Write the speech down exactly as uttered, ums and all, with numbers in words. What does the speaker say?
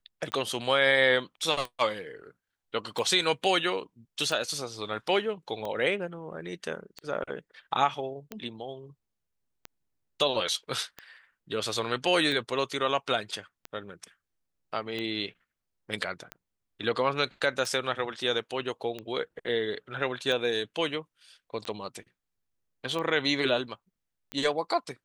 El consumo es, tú sabes, lo que cocino, pollo, tú sabes, esto se sazona el pollo con orégano, anita, tú sabes, ajo, limón, todo eso. Yo sazono mi pollo y después lo tiro a la plancha, realmente. A mí me encanta. Y lo que más me encanta es hacer una revoltilla de pollo con hue- eh, una revoltilla de pollo con tomate. Eso revive el alma. Y aguacate.